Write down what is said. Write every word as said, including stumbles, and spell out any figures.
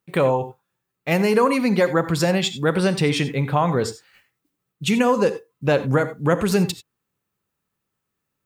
go, and they don't even get representation representation in Congress. Do you know that that rep- represent